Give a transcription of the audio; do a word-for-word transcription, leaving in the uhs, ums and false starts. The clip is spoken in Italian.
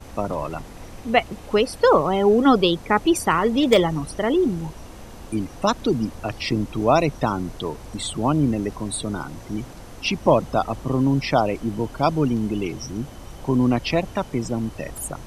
parola. Beh, questo è uno dei capisaldi della nostra lingua. Il fatto di accentuare tanto i suoni nelle consonanti ci porta a pronunciare i vocaboli inglesi con una certa pesantezza.